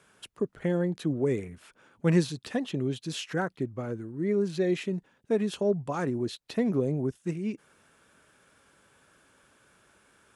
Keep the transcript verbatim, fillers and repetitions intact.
was preparing to wave when his attention was distracted by the realization that his whole body was tingling with the heat.